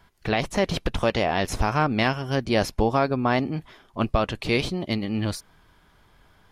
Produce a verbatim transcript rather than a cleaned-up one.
Gleichzeitig betreute er als Pfarrer mehrere Diaspora-Gemeinden und baute Kirchen in Industriegebieten.